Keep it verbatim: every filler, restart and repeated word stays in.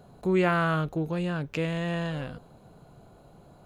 กูอยากกูก็อยากแก้